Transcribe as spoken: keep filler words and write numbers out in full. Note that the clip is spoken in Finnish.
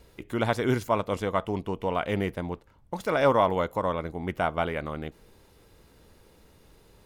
Kyllähän se Yhdysvallat on se, joka tuntuu tuolla eniten, mutta onko tällä euroalueen koroilla niin kuin mitään väliä noin? Niin?